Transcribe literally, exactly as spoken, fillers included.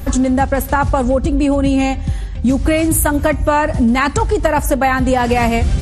निंदा प्रस्ताव पर वोटिंग भी होनी है। यूक्रेन संकट पर नाटो की तरफ से बयान दिया गया है।